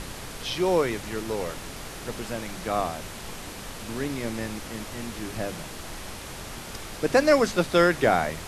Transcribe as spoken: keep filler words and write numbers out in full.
joy of your Lord, representing God, bring him in, in into heaven. But then there was the third guy,